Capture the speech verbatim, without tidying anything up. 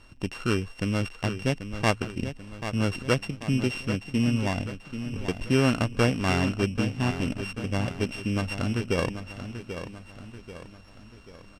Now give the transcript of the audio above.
The truth, the most abject poverty, the most wretched condition of human life, with a pure and upright mind would be happiness, without which she must undergo.